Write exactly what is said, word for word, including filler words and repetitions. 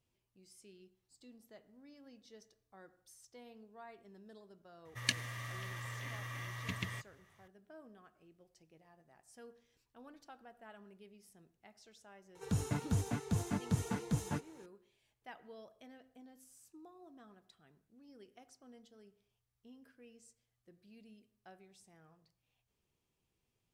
You see students that really just are staying right in the middle of the bow, or are stuck in just a certain part of the bow, not able to get out of that. So I want to talk about that. I'm going to give you some exercises, things that you can do that will, in a, in a small amount of time, really exponentially increase the beauty of your sound